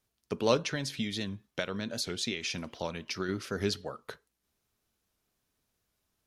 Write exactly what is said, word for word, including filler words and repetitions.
The Blood Transfusion Betterment Association applauded Drew for his work.